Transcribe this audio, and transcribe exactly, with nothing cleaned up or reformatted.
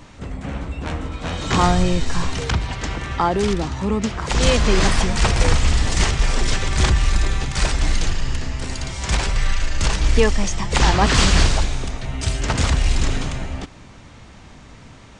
繁栄か、あるいは滅びか、見えていますよ。了解した。甘そうだ。